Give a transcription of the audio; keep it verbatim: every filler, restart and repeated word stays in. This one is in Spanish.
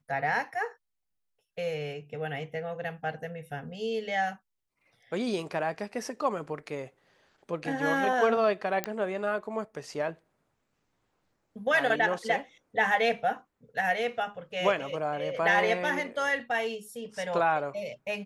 Caracas, eh, que bueno, ahí tengo gran parte de mi familia. Oye, ¿y en Caracas qué se come? Porque, porque yo recuerdo Ah, de Caracas no había nada como especial. bueno, Ahí no la- la- sé. las arepas, las arepas, porque Bueno, eh, pero eh, las arepas en todo arepas el país, sí, es... pero eh, Claro. eh, en